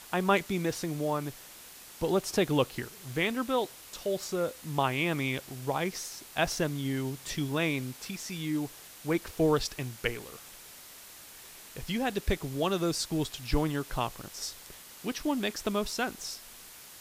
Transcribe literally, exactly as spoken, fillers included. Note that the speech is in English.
I might be missing one, but let's take a look here. Vanderbilt, Tulsa, Miami, Rice, S M U, Tulane, T C U, Wake Forest, and Baylor. If you had to pick one of those schools to join your conference, which one makes the most sense?